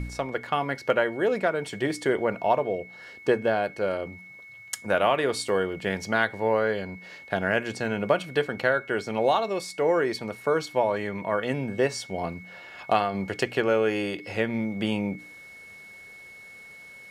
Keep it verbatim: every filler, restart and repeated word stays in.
some of the comics, but I really got introduced to it when Audible did that um, that audio story with James McAvoy and Tanner Edgerton and a bunch of different characters, and a lot of those stories from the first volume are in this one, um, particularly him being